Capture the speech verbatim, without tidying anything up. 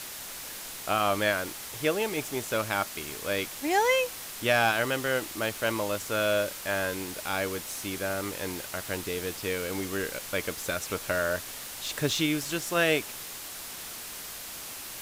Oh, man. Helium makes me so happy. Like, really? Yeah, I remember my friend Melissa and I would see them, and our friend David, too, and we were, like, obsessed with her. Because she was just, like...